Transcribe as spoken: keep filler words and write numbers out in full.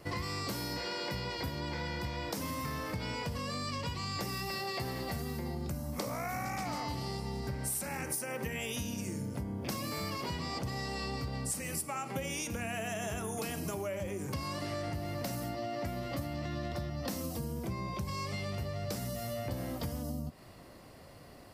Oh, Saturday, since my baby went away.